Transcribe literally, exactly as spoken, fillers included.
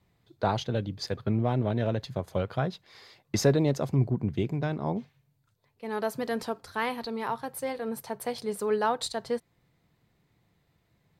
Darsteller, die bisher drin waren, waren ja relativ erfolgreich. Ist er denn jetzt auf einem guten Weg in deinen Augen? Genau, das mit den Top drei hat er mir auch erzählt und ist tatsächlich so laut Statistik